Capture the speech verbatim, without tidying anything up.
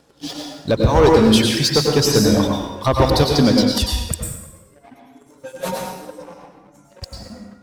La parole est à Monsieur Christophe Castaner, rapporteur thématique.